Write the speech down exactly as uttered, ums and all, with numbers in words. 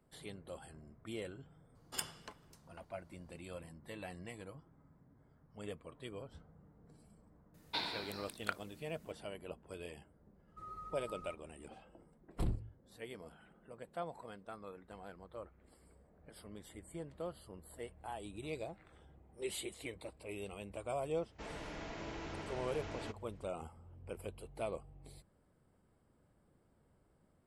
asientos en piel, con la parte interior en tela en negro, muy deportivos. Si alguien no los tiene en condiciones, pues sabe que los puede, puede contar con ellos. Seguimos. Lo que estamos comentando del tema del motor es un mil seiscientos, un C A Y, mil seiscientos trae de noventa caballos. Como veréis, pues se encuentra en perfecto estado.